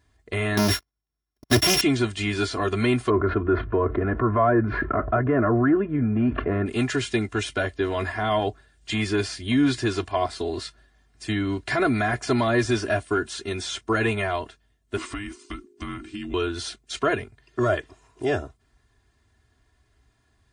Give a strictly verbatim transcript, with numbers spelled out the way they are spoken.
And the teachings of Jesus are the main focus of this book, and it provides, again, a really unique and interesting perspective on how Jesus used his apostles to kind of maximize his efforts in spreading out the faith that, that he was spreading. Right, yeah.